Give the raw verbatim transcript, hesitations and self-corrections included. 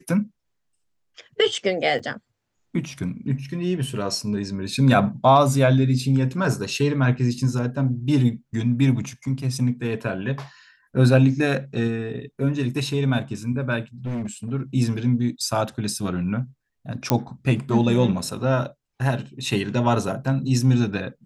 gittin? Üç gün geleceğim. Üç gün. Üç gün iyi bir süre aslında İzmir için. Ya bazı yerleri için yetmez de şehir merkezi için zaten bir gün, bir buçuk gün kesinlikle yeterli. Özellikle e, öncelikle şehir merkezinde belki duymuşsundur. İzmir'in bir saat kulesi var ünlü. Yani çok pek bir Hı olay hı. olmasa da her şehirde var zaten. İzmir'de de